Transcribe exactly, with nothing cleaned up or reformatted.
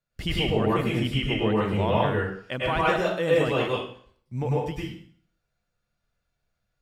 people, people working and keep people working longer. And by, and by the end, like, look, mo- the,